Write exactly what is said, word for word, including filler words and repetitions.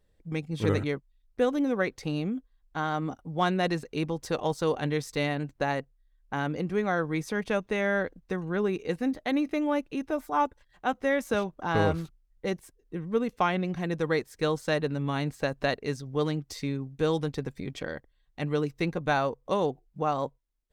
making sure right. that you're building the right team, um, one that is able to also understand that um, in doing our research out there, there really isn't anything like Ethos Lab out there. So um, it's really finding kind of the right skill set and the mindset that is willing to build into the future and really think about, oh, well,